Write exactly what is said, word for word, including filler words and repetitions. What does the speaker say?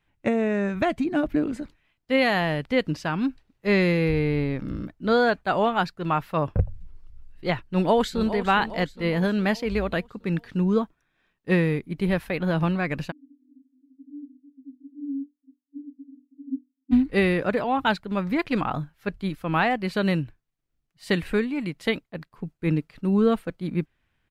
Øh, hvad er din oplevelse? Det er, det er den samme. Øh, noget, der overraskede mig for ja, nogle år siden, nogle år det var, siden, at siden, jeg havde en masse elever, der ikke kunne binde knuder øh, i det her fag, der hedder håndværk og design. Mm. Øh, og det overraskede mig virkelig meget, fordi for mig er det sådan en selvfølgelig ting at kunne binde knuder, fordi vi